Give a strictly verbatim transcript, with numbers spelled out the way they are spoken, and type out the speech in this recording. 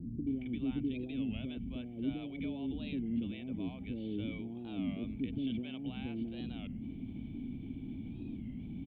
Could be launching the eleventh, but uh, we go all the way until the end of August, so um, it's just been a blast, and uh,